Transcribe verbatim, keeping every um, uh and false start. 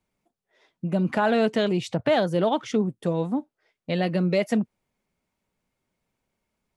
גם קל לו יותר להשתפר, זה לא רק שהוא טוב, אלא גם בעצם